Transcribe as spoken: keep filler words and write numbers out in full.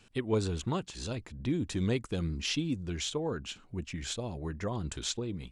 It was as much as I could do to make them sheathe their swords, which you saw were drawn to slay me.